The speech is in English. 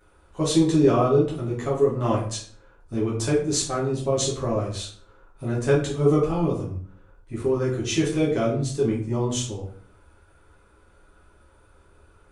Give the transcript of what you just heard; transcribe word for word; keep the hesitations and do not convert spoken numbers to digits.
Crossing to the island under cover of night, they would take the Spaniards by surprise and attempt to overpower them before they could shift their guns to meet the onslaught.